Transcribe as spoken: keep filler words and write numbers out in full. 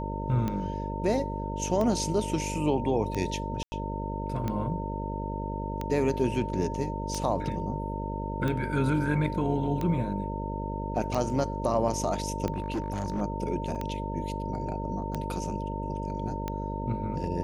Hmm. Ve sonrasında suçsuz olduğu ortaya çıkmış. Tamam. Devlet özür diledi. Saldı böyle, bunu. Böyle bir özür dilemekle oğlu oldu mu yani? Ya, tazminat davası açtı tabii ki. Tazminat da ödenecek büyük ihtimalle ama hani kazanır muhtemelen. Hı hı. Ee,